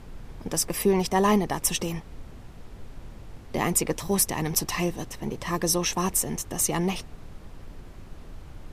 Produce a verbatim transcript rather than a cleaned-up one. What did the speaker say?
Und das Gefühl, nicht alleine dazustehen. Der einzige Trost, der einem zuteil wird, wenn die Tage so schwarz sind, dass sie an Nächten